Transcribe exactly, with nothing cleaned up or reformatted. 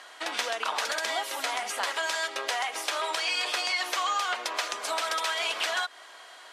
dua ribu dua puluh satu.